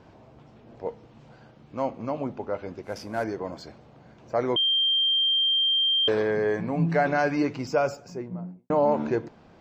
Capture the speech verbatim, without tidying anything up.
po, no, no muy poca gente, casi nadie conoce. Es algo que eh, nunca nadie quizás se imaginó que